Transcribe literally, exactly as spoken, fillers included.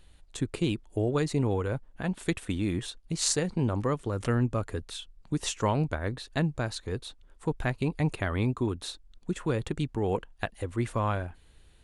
To keep always in order and fit for use a certain number of leathern buckets, with strong bags and baskets for packing and carrying goods, which were to be brought at every fire.